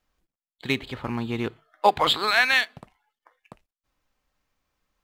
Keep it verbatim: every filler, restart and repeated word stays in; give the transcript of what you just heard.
τρίτη και εφαρμογή, όπως λένε.